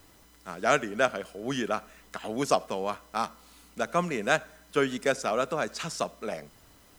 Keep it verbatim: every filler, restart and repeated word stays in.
啊，有一年咧係好熱啊，九十度啊！啊，嗱，今年咧最熱嘅時候咧都係七十零